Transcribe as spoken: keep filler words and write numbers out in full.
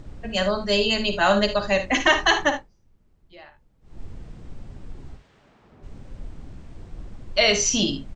ni a dónde ir, ni para dónde coger. Ya. Eh, sí,